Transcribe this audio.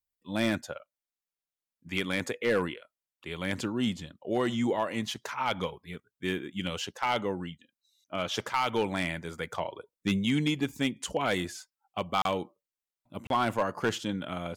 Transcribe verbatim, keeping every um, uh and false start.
Atlanta, the Atlanta area, the Atlanta region, or you are in Chicago, the, the you know, Chicago region, uh, Chicagoland, as they call it, then you need to think twice about applying for our Christian uh,